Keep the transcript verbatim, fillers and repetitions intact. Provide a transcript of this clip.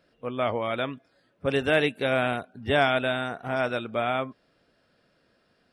والله أعلم. فلذلك جعل هذا الباب